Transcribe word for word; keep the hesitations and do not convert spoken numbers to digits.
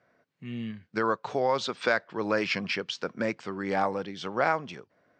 Mm. There are cause-effect relationships that make the realities around you.